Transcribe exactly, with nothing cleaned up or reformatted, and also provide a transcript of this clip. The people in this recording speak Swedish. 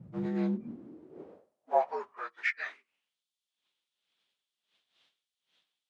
Mm. Vad sjuksköterskan.